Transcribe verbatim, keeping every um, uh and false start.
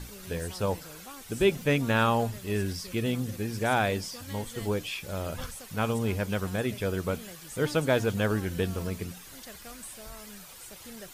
there. So the big thing now is getting these guys, most of which uh, not only have never met each other, but there are some guys that have never even been to Lincoln